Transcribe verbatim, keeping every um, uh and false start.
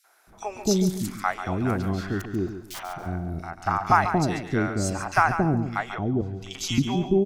空气还有呢就是呃打败这个撒旦还有敌基督。